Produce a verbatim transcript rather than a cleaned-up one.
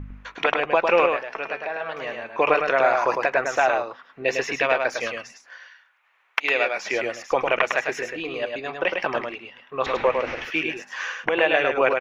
Duerme cuatro horas, trota cada mañana, corre al trabajo, está cansado, necesita vacaciones. Pide vacaciones, compra pasajes en línea, pide un préstamo en línea, no soporta perfiles, vuela al aeropuerto.